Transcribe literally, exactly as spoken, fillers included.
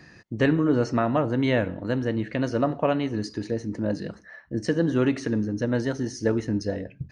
Dda Lmulud At Mɛemmer d amyaru, d amdan yefkan azal ameqqran i yidles n tutlayt n tmaziɣt. D netta i d amezraw i yeslemden tamaziɣt di tesdawit n Lezzayer.